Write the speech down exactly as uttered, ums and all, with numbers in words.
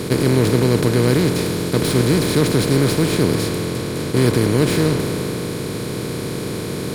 Им нужно было поговорить, обсудить все, что с ними случилось. И этой ночью